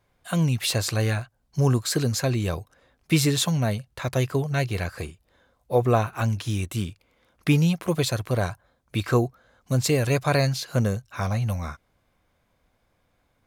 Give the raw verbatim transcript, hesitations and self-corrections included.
आंनि फिसाज्लाया मुलुग सोलोंसालियाव बिजिरसंनाय थाथायखौ नागिराखै, अब्ला आं गियो दि बिनि प्रफेसारफोरा बिखौ मोनसे रेफारेन्स होनो हानाय नङा।